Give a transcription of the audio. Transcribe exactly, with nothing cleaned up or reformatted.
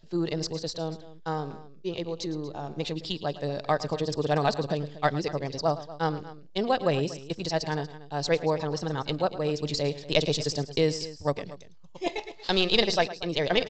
food in the school system, um, being able to um, make sure we keep like the arts and cultures in schools, which I know a lot of schools are putting art and music programs as well. Um, in what ways, if you just had to kind of uh, straightforward kind of list some of them out, in what ways would you say the education system is broken? I mean, even if it's like in these areas, I mean,